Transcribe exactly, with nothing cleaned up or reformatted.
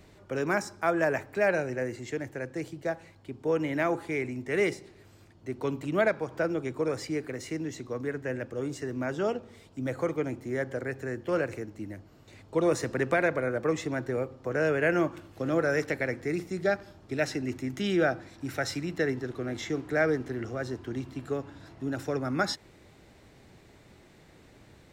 Pero además habla a las claras de la decisión estratégica que pone en auge el interés de continuar apostando que Córdoba siga creciendo y se convierta en la provincia de mayor y mejor conectividad terrestre de toda la Argentina. Córdoba se prepara para la próxima temporada de verano con obras de esta característica que la hacen distintiva y facilita la interconexión clave entre los valles turísticos de una forma más